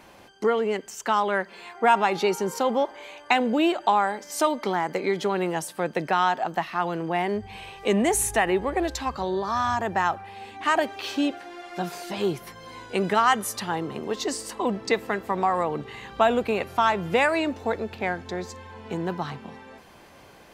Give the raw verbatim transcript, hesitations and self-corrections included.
brilliant scholar, Rabbi Jason Sobel, and we are so glad that you're joining us for the God of the How and When. In this study, we're going to talk a lot about how to keep the faith in God's timing, which is so different from our own, by looking at five very important characters in the Bible.